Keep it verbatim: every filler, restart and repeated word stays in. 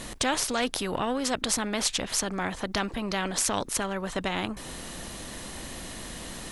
"Just like you, always up to some mischief," said Martha, dumping down a salt cellar with a bang.